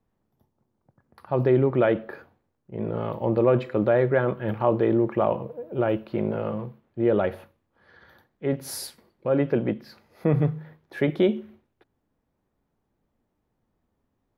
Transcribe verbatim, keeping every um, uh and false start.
how they look like in uh, on the logical diagram and how they look like in uh, real life. It's a little bit tricky.